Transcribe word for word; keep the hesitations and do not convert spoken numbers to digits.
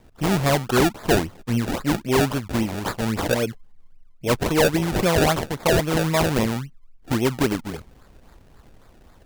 He had great faith in the sweet words of Jesus when he said, "Whatsoever you shall ask the Father in my name, he will give it you."